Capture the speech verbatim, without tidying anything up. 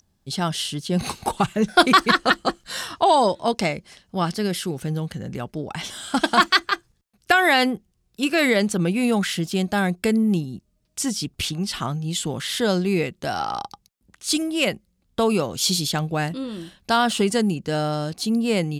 像时间管理哦、oh, OK 哇，这个十五分钟可能聊不完当然一个人怎么运用时间，当然跟你自己平常你所涉猎的经验都有息息相关。嗯，当然随着你的经验，你